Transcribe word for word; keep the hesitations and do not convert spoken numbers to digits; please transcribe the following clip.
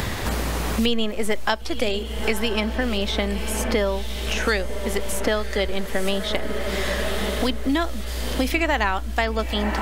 Meaning, is it up to date? Is the information still true? Is it still good information? We know, we figure that out by looking to